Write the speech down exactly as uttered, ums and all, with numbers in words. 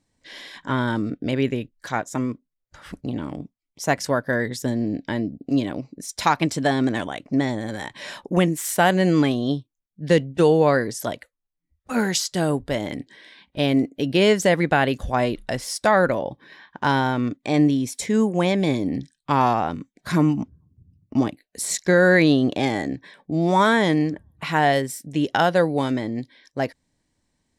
Um, maybe they caught some, you know, sex workers and, and, you know, talking to them and they're like, nah, nah, nah. When suddenly the doors like burst open and it gives everybody quite a startle. Um, and these two women um, come like scurrying in. One has the other woman like